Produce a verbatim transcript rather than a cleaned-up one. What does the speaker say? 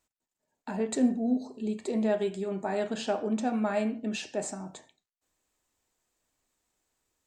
Altenbuch liegt in der Region Bayerischer Untermain im Spessart.